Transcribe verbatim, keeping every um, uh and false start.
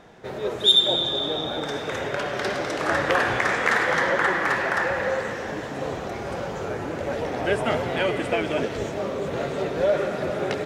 Vesna, evo ti stavi dolje.